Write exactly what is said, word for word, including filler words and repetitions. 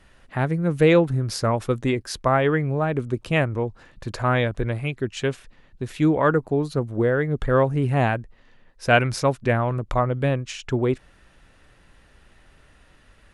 Having availed himself of the expiring light of the candle to tie up in a handkerchief the few articles of wearing apparel he had, sat himself down upon a bench to wait.